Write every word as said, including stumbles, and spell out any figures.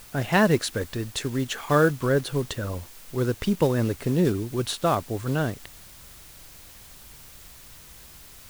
I had expected to reach Hard Bread's hotel, where the people in the canoe would stop overnight.